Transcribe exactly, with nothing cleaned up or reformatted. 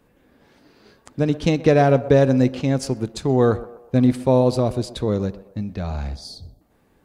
Then he can't get out of bed and they cancel the tour. Then he falls off his toilet and dies.